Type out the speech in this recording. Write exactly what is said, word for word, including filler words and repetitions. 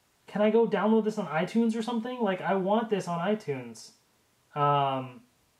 Can I go download this on iTunes or something? Like, I want this on iTunes. Um,